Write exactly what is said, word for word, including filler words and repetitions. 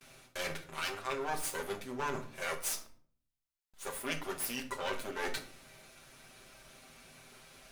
and nine hundred seventy-one hertz. The frequency calculated